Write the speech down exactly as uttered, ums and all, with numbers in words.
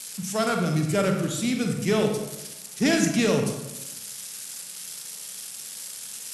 in front of him. He's got to perceive his guilt, his guilt.